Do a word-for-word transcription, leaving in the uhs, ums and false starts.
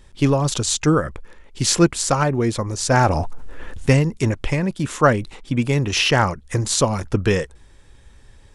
He lost a stirrup. He slipped sideways on the saddle. Then, in a panicky fright, he began to shout and saw at the bit.